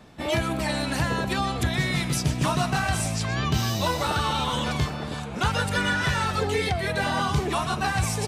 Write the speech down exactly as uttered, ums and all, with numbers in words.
You can have your dreams. You're the best around. Nothing's gonna ever keep you down. You're the best.